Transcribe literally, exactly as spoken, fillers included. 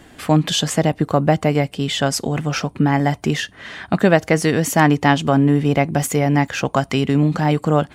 Fontos a szerepük a betegek és az orvosok mellett is. A következő összeállításban nővérek beszélnek sokat érő munkájukról,